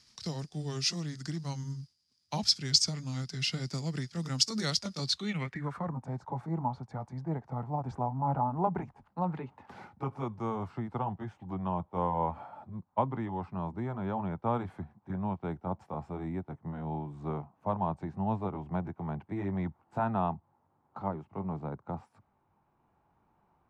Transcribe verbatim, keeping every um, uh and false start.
ar ko šorīt gribam apspriest sarunājoties šeit Labrīt programmas studijā Starptautisko inovatīvo farmaceitisko firmu asociācijas direktori Vladislavu Mairānu. Labrīt! Labrīt! Tad, tad šī Trumpa izsludinātā atbrīvošanās diena, jaunie tarifi, tie noteikti atstās arī ietekmi uz farmācijas nozari, uz medikamentu pieejamību, cenām. Kā jūs prognozējat, kas